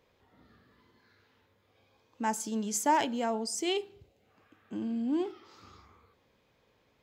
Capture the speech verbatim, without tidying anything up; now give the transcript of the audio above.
Ma si ini ça il y a aussi mmh.